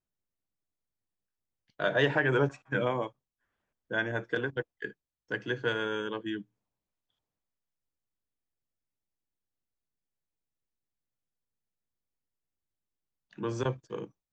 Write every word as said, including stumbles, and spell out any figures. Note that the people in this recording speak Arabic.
اي حاجه دلوقتي اه يعني هتكلفك تكلفه رهيبه. بالظبط.